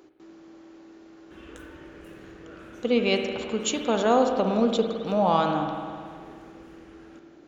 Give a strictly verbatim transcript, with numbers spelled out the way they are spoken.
привет включи пожалуйста мультик моана